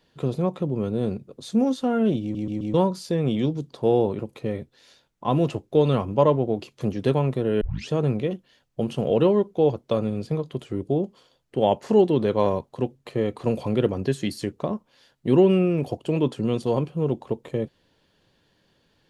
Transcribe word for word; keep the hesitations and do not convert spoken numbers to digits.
그래서 생각해 보면은 스무 살 이후 고등학생 이후부터 이렇게 아무 조건을 안 바라보고 깊은 유대 관계를 유지하는 게 엄청 어려울 것 같다는 생각도 들고 또 앞으로도 내가 그렇게 그런 관계를 만들 수 있을까? 이런 걱정도 들면서 한편으로 그렇게